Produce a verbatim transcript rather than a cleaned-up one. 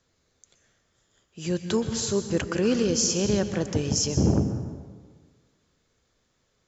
ютуб супер крылья серия про дейзи